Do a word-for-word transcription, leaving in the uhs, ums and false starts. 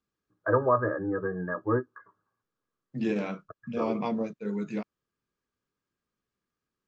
I don't watch any other network. Yeah, no, I'm, I'm right there with you.